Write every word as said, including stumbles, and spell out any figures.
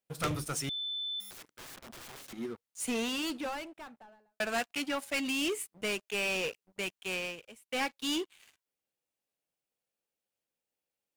gustando esta silla. Sí, yo encantada. La verdad que yo feliz de que, de que esté aquí.